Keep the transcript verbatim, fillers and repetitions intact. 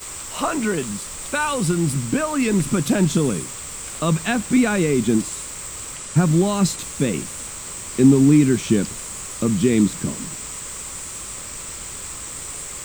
hundreds, thousands, billions potentially of F B I agents have lost faith in the leadership of James Comey.